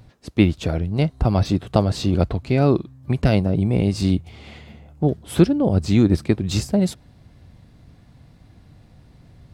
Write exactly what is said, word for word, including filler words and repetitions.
スピリチュアルにね、魂と魂が溶け合うみたいなイメージをするのは自由ですけど、実際に